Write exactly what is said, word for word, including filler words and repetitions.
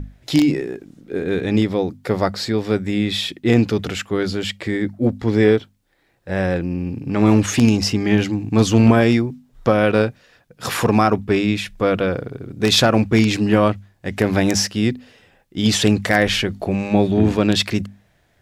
que uh, a nível Cavaco Silva diz, entre outras coisas, que o poder uh, não é um fim em si mesmo, mas um meio para reformar o país, para deixar um país melhor a quem vem a seguir, e isso encaixa como uma luva nas críticas